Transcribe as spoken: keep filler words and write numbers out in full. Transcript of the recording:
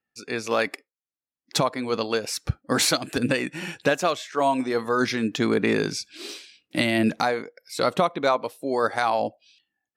is like talking with a lisp or something. They that's how strong the aversion to it is. And I so I've talked about before how